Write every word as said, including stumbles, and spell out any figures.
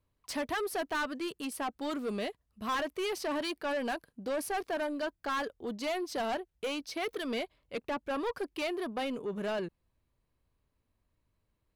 छठम शताब्दी ईसा पूर्वमे भारतीय शहरीकरणक दोसर तरङ्गक काल उज्जैन शहर एहि क्षेत्रमे एकटा प्रमुख केन्द्र बनि उभरल।